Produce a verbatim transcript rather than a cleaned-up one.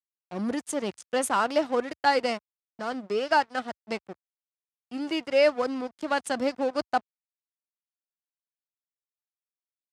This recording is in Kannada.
ಅಮೃತ್ಸರ್ ಎಕ್ಸ್‌ಪ್ರೆಸ್ ಆಗ್ಲೇ ಹೊರಡ್ತಾ ಇದೆ. ನಾನ್ ಬೇಗ ಅದ್ನ ಹತ್ಬೇಕು. ಇಲ್ದಿದ್ರೆ ಒಂದ್ ಮುಖ್ಯವಾದ್ ಸಭೆಗ್ ಹೋಗೋದ್ ತಪ್